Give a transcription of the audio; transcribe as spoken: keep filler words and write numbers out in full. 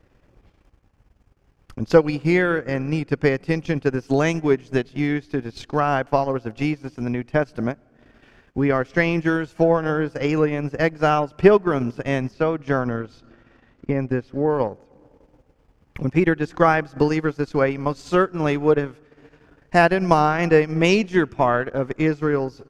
And so we hear and need to pay attention to this language that's used to describe followers of Jesus in the New Testament. We are strangers, foreigners, aliens, exiles, pilgrims, and sojourners in this world. When Peter describes believers this way, he most certainly would have had in mind a major part of Israel's